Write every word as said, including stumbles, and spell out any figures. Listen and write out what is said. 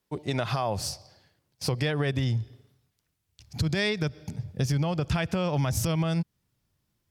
in the house. So get ready. Today, the, as you know, the title of my sermon